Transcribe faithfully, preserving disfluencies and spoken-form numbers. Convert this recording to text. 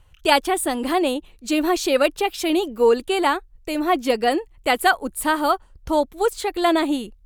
त्याच्या संघाने जेव्हा शेवटच्या क्षणी गोल केला तेव्हा जगन त्याचा उत्साह थोपवूच शकला नाही.